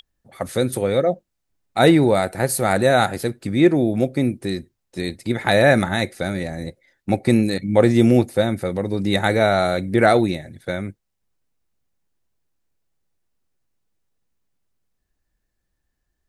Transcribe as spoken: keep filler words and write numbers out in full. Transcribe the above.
حرفيا صغيره. ايوه، هتحاسب عليها حساب كبير، وممكن ت... ت... تجيب حياه معاك، فاهم يعني. ممكن المريض يموت، فاهم، فبرضه دي حاجه كبيره قوي يعني، فاهم.